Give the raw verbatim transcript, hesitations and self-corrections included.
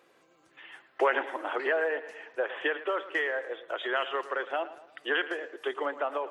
Bueno, había de, de cierto es que ha sido una sorpresa. Yo siempre estoy comentando